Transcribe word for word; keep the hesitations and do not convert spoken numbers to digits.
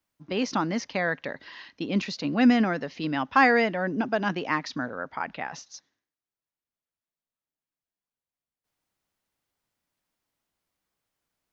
based on this character, the Interesting Women or the Female Pirate, or not, but not the Axe Murderer podcasts.